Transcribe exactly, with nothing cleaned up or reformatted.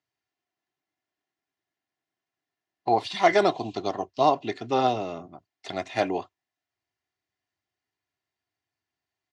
هو في حاجة أنا كنت جرّبتها قبل كده كانت حلوة.